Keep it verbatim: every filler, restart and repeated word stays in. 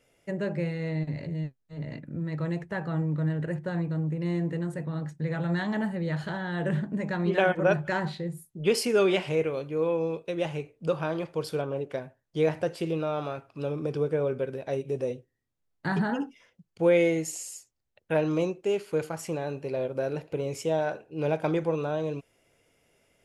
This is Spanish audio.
Siento que eh, me conecta con, con el resto de mi continente, no sé cómo explicarlo. Me dan ganas de viajar, de Y la caminar por las verdad, calles. yo he sido viajero, yo he viajé dos años por Sudamérica. Llegué hasta Chile nada más, no me me tuve que volver de ahí, desde ahí. Y Ajá. pues realmente fue fascinante, la verdad, la experiencia no la cambio por nada en el mundo.